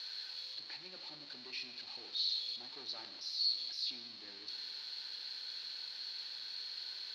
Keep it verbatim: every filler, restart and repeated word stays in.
Depending upon the condition of the host, microzymas assume various